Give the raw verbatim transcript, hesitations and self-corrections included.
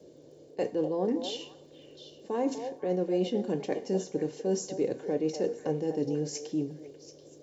At the launch, five renovation contractors were the first to be accredited under the new scheme.